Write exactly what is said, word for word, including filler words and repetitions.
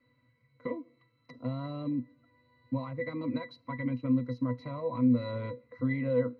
Cool. Um, well, I think I'm up next. Like I mentioned, I'm Lucas Martel. I'm the creator